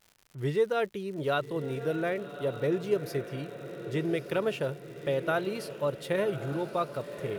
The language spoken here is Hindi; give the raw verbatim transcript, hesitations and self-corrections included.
विजेता टीम या तो नीदरलैंड या बेल्जियम से थी, जिनमें क्रमशः पैंतालीस और छह यूरोपा कप थे।